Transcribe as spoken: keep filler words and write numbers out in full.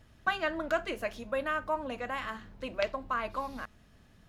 ไม่งั้นมึงก็ติดสคริปต์ไว้หน้ากล้องเลยก็ได้อะติดไว้ตรงปลายกล้องอะ